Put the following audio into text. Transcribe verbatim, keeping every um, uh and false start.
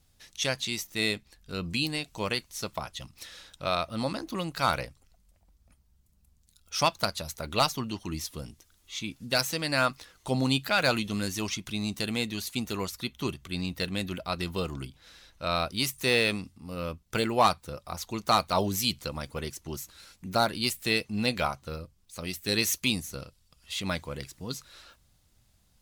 ceea ce este bine, corect să facem. În momentul în care șoapta aceasta, glasul Duhului Sfânt și de asemenea comunicarea lui Dumnezeu și prin intermediul Sfintelor Scripturi, prin intermediul adevărului, este preluată, ascultată, auzită, mai corect spus, dar este negată sau este respinsă, și mai corect spus,